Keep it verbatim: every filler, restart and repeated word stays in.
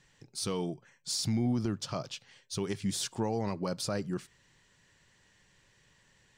So smoother touch. So if you scroll on a website, you're